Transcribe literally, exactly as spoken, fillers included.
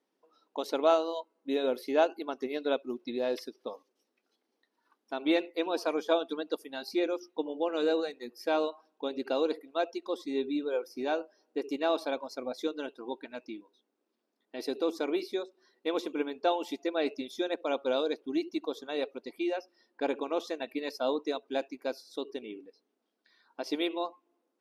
conservando biodiversidad y manteniendo la productividad del sector. También hemos desarrollado instrumentos financieros como un bono de deuda indexado con indicadores climáticos y de biodiversidad destinados a la conservación de nuestros bosques nativos. En el sector servicios, hemos implementado un sistema de distinciones para operadores turísticos en áreas protegidas que reconocen a quienes adoptan prácticas sostenibles. Asimismo,